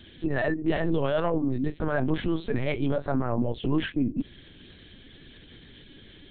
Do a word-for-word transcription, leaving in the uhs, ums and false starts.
العيال دي عيال صغيره ولسه ما لعبوش نص نهائي مثلا، ما وصلوش